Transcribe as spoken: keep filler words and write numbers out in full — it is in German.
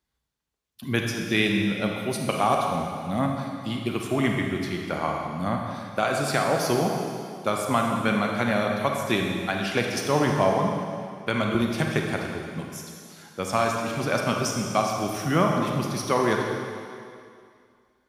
Mit den, äh, großen Beratungen, ne, die ihre Folienbibliothek da haben, ne? Da ist es ja auch so, dass man wenn man kann ja trotzdem eine schlechte Story bauen, wenn man nur den Template-Katalog nutzt. Das heißt, ich muss erst mal wissen, was wofür und ich muss die Story